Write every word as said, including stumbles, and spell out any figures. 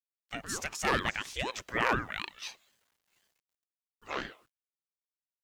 It sticks out like a huge brown wedge.